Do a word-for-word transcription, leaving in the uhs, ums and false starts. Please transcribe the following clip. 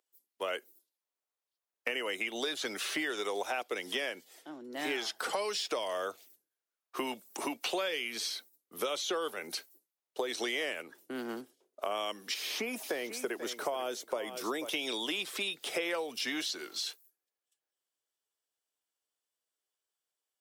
But anyway, he lives in fear that it'll happen again. Oh, no. His co-star, who who plays the servant, plays Leanne, mm-hmm. um, she thinks she that it was caused, it was caused by drinking by... leafy kale juices.